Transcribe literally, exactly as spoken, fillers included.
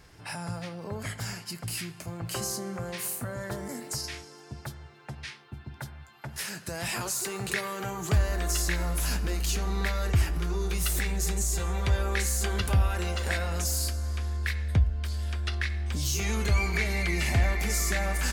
How you keep on kissing my friends. The house ain't gonna rent itself. Make your money, movie things in somewhere with somebody else. You don't really help yourself.